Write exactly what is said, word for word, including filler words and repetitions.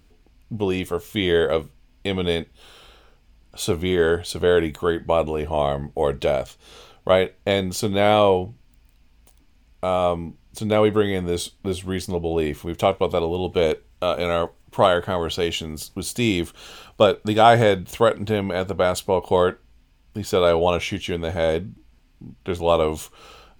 belief or fear of imminent, severe, severity, great bodily harm or death, right? And so now, um, so now we bring in this this reasonable belief. We've talked about that a little bit uh, in our prior conversations with Steve, but the guy had threatened him at the basketball court. He said, "I want to shoot you in the head." There's a lot of